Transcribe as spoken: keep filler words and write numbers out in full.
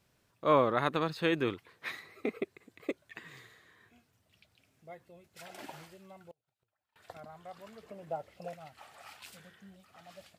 ও রাহাত আবার শহীদুল ভাই তুমি তোমার নিজের নাম বল আর আমরা বললে তুমি ডাক শোনো না এটা কি আমাদের